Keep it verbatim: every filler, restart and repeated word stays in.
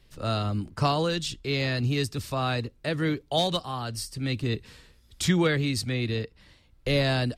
um, college, and he has defied every all the odds to make it to where he's made it. And